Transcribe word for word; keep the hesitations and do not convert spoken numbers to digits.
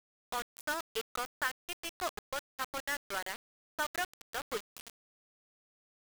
ଅଂଶ ଏକ ସାଙ୍କେତିକ ଉପସ୍ଥାପନା ଦ୍ୱାରା ସଂରକ୍ଷିତ ହୋଇଛି।